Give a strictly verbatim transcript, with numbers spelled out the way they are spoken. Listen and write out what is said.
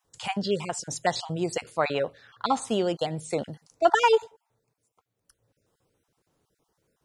Kenji has some special music for you. I'll see you again soon. Bye-bye.